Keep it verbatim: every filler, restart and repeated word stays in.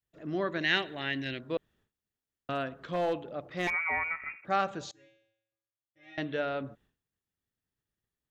more of an outline than a book, uh, called A Pan Prophecy. And uh,